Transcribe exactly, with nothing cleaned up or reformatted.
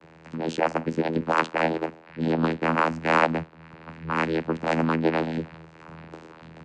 Deixei essa piscina de plástico ainda. Minha mãe tá rasgada. Maria, por trás da mangueira ainda.